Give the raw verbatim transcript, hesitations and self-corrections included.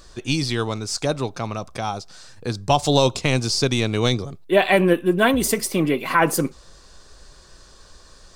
easier when the schedule coming up, Kaz, is Buffalo, Kansas City, and New England. Yeah, and the, the ninety-six team, Jake, had some